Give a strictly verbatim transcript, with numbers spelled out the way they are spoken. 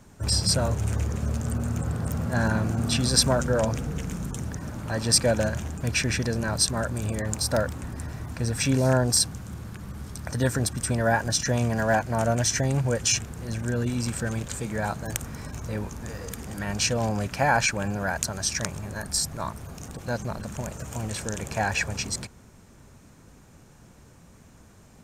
So um, she's a smart girl. I just gotta make sure she doesn't outsmart me here and start, because if she learns the difference between a rat and a string and a rat not on a string, which is really easy for me to figure out, then they, uh, man, she'll only cache when the rat's on a string, and that's not that's not the point. The point is for her to cache when she's